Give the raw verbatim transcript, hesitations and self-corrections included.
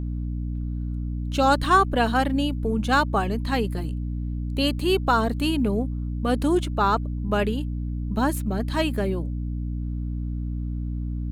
ચોથા પ્રહરની પૂજા પણ થઈ ગઈ, તેથી પારધીનું બધું જ પાપ બળી ભસ્મ થઈ ગયું.